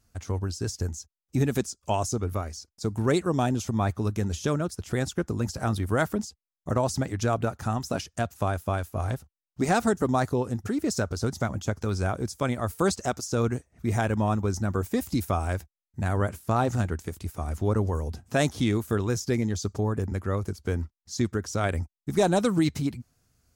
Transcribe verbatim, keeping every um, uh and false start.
natural resistance, even if it's awesome advice. So great reminders from Michael. Again, the show notes, the transcript, the links to items we've referenced are at awesomeatyourjob.com slash ep five five five. We have heard from Michael in previous episodes. You might want to check those out. It's funny. Our first episode we had him on was number fifty-five. Now we're at five hundred fifty-five. What a world. Thank you for listening and your support and the growth. It's been super exciting. We've got another repeat